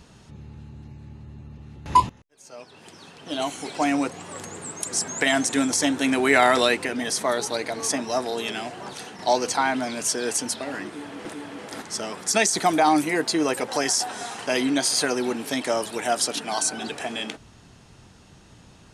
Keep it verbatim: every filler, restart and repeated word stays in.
So, you know, we're playing with bands doing the same thing that we are, like, I mean, as far as, like, on the same level, you know, all the time, and it's it's inspiring. So it's nice to come down here, too, like a place that you necessarily wouldn't think of would have such an awesome independent